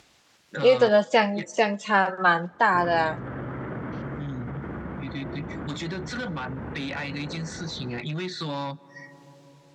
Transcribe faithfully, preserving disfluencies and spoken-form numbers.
因为真的相相差蛮大的啊。嗯，对对对，我觉得这个蛮悲哀的一件事情啊，因为说。